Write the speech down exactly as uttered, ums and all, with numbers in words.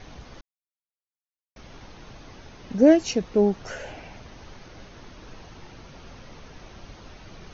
Гача толк.